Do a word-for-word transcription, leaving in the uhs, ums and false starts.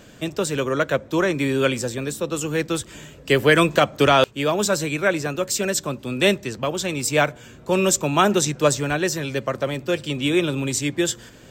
Se logró la captura e individualización de estos dos sujetos que fueron capturados y vamos a seguir realizando acciones contundentes. Vamos a iniciar con unos comandos situacionales en el departamento del Quindío y en los municipios